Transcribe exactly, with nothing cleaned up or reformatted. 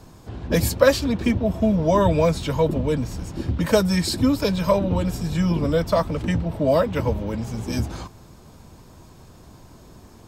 especially people who were once Jehovah's Witnesses. Because the excuse that Jehovah's Witnesses use when they're talking to people who aren't Jehovah's Witnesses is,